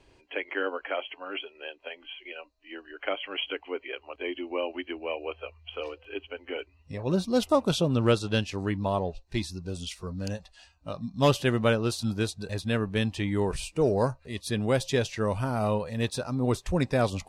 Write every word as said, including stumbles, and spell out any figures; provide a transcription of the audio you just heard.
taking care of our customers, and, and things, you know, your your customers stick with you. And when they do well, we do well with them. So it's it's been good. Yeah, well, let's let's focus on the residential remodel piece of the business for a minute. Uh, most everybody that listens to this has never been to your store. It's in Westchester, Ohio, and it's I mean, it's twenty thousand